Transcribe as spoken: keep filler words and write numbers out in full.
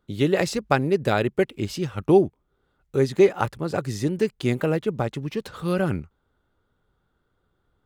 ییٚلہ اسہ پننہ دارِ پیٹھٕ اے سی ہٹوو، أسۍ گٔیۍ اتھ منٛز اکھ زندٕ کینکہٕ لچہِ بچہٕ وٕچھتھ حٲران۔